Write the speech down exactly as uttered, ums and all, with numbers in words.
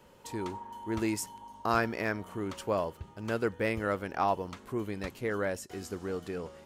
two released I'm Am Crew twelve, another banger of an album proving that K R S is the real deal.